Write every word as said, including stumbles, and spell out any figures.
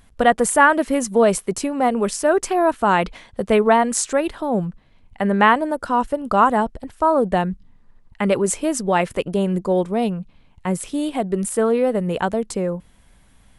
But at the sound of his voice, the two men were so terrified that they ran straight home, and the man in the coffin got up and followed them. And it was his wife that gained the gold ring, as he had been sillier than the other two.